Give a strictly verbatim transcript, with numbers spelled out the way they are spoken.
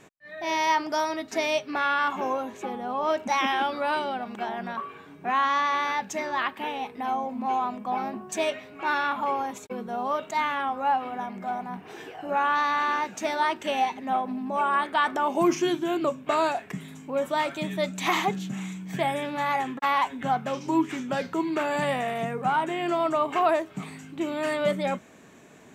I'm gonna take my horse to the old town road. I'm gonna ride till I can't no more. I'm gonna take my horse to the old town road. I'm gonna ride till I can't no more. I got the horses in the back with like it's attached, standing red and black. Got the bushes like a man, riding on a horse, doing it with your